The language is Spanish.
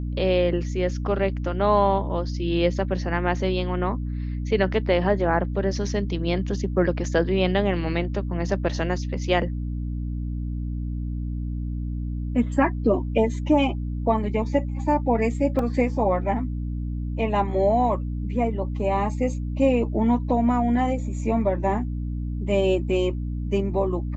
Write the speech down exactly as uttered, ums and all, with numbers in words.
el si es correcto o no, o si esta persona me hace bien o no, sino que te dejas llevar por esos sentimientos y por lo que estás viviendo en el momento con esa persona especial. Exacto, es que cuando ya usted pasa por ese proceso, ¿verdad? El amor, y lo que hace es que uno toma una decisión, ¿verdad? De, de, de involucrar